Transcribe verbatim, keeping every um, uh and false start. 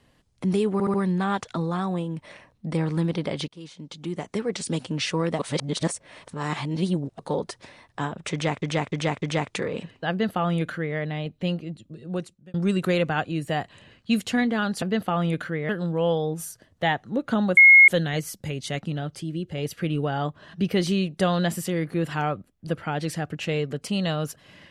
And they were not allowing their limited education to do that. They were just making sure that uh, trajectory, trajectory. I've been following your career, and I think what's been really great about you is that you've turned down, so I've been following your career, certain roles that would come with a nice paycheck, you know, T V pays pretty well, because you don't necessarily agree with how the projects have portrayed Latinos.